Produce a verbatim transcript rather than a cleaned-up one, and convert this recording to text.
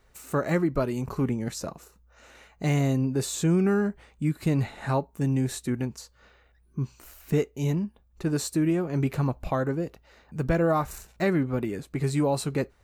for everybody, including yourself. And the sooner you can help the new students fit in to the studio and become a part of it, the better off everybody is, because you also get